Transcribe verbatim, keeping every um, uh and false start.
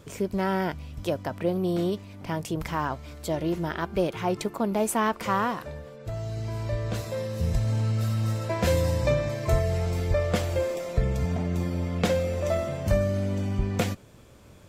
คืบหน้าเกี่ยวกับเรื่องนี้ทางทีมข่าวจะรีบมาอัปเดตให้ทุกคนได้ทราบค่ะ